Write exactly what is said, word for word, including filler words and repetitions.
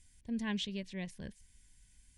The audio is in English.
Sometimes she gets restless.